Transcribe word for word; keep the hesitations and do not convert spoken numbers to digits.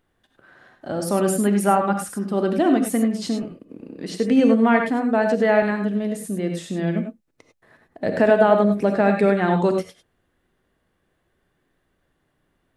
Sonrasında vize almak sıkıntı olabilir ama senin için işte bir yılın varken bence değerlendirmelisin diye düşünüyorum. Karadağ'da mutlaka gör yani o gotik